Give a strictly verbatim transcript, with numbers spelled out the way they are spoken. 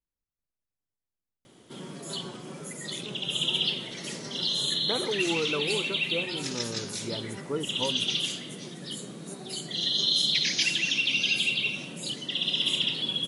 ده لو لو هو شخص يعني ما يعني مش كويس خالص.